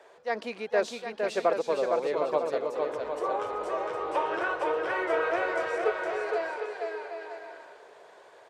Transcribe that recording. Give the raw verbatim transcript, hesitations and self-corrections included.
Yankee też, też mi się bardzo podobał, jego koncert.